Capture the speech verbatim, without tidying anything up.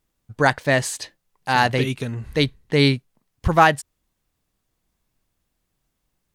breakfast. Uh, they, bacon. They they provide